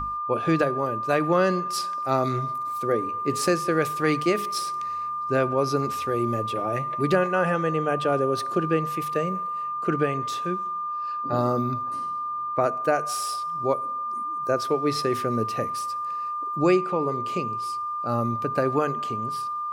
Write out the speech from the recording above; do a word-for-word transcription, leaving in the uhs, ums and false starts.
what, who they weren't. They weren't um, three. It says there are three gifts. There wasn't three magi. We don't know how many magi there was. Could have been fifteen. Could have been two. Um, but that's what that's what we see from the text. We call them kings, um, but they weren't kings.